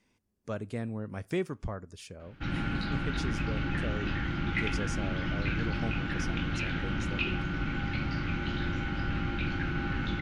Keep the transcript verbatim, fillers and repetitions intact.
But again, we're at my favorite part of the show, which is when Kelly gives us our, our little homework assignments on things that we do.